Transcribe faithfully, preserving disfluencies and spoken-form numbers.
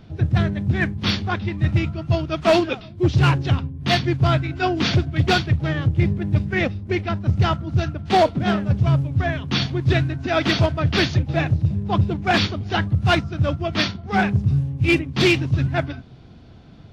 The time to clip, rocking the Negro motor roller. Who shot ya? Everybody knows, cause we underground. Keeping the real, we got the scalpels and the four pound. I drive around with genitalia on my fishing vest. Fuck the rest, I'm sacrificing a woman's breast. Eating Jesus in heaven.